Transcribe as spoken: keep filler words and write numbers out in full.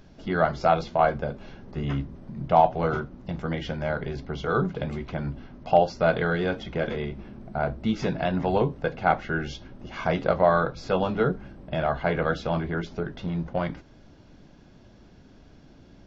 Here I'm satisfied that the Doppler information there is preserved, and we can pulse that area to get a, a decent envelope that captures the height of our cylinder, and our height of our cylinder here is thirteen point five.